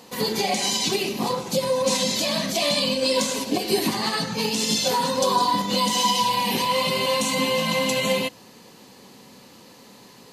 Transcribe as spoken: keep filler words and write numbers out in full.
We hope you entertain you, make you happy for one day.